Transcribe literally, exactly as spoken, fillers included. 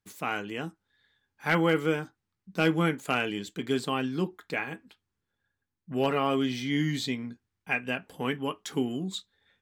failure. However, they weren't failures because I looked at what I was using at that point, what tools,